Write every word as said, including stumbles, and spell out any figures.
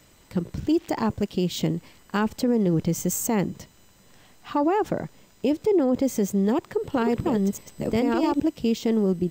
Complete the application after a notice is sent. However, if the notice is not complied with, then the application will be